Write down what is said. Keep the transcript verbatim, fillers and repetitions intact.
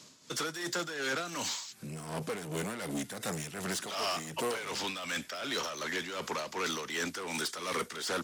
Tres días de verano. No, pero es bueno, el agüita también refresca un ah, poquito. Pero fundamental, y ojalá que llueva por allá por el oriente, donde está la represa del